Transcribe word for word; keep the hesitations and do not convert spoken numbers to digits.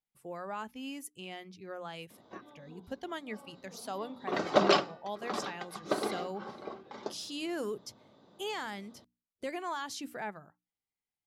before Rothy's and your life after. You put them on your feet. They're so incredibly comfortable. All their styles are so cute, and they're going to last you forever.